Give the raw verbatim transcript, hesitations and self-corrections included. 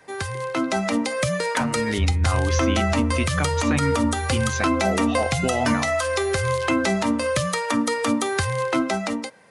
近年樓市節節急升，變成無殼蝸牛。